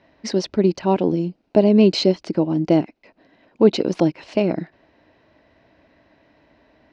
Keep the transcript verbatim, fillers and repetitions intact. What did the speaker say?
This was pretty toddly, but I made shift to go on deck, which it was like a fair.